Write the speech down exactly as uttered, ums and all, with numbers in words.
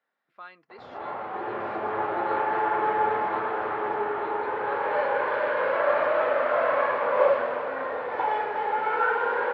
Find this